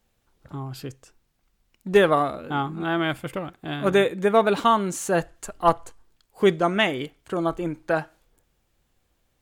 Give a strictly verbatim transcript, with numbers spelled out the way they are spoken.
Ja, oh, shit. Det var... Ja, nej men jag förstår. Eh. Och det, det var väl hans sätt att skydda mig från att inte